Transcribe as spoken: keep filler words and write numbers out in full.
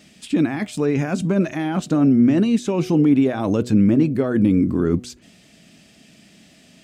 This question actually has been asked on many social media outlets and many gardening groups.